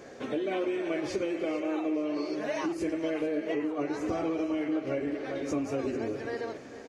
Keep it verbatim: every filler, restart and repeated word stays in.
എല്ലാവരെയും മനുഷ്യരായി കാണുക എന്നുള്ളതാണ് ഈ സിനിമയുടെ ഒരു അടിസ്ഥാനപരമായിട്ടുള്ള കാര്യം സംസാരിക്കുന്നത്.